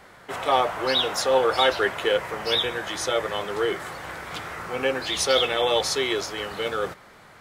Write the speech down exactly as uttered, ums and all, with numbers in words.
Rooftop wind and solar hybrid kit from Wind Energy seven on the roof. Wind Energy seven L L C is the inventor of